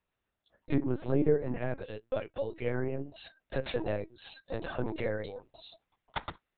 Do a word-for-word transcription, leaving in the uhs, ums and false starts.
It was later inhabited by Bulgarians, Pechenegs, and Hungarians.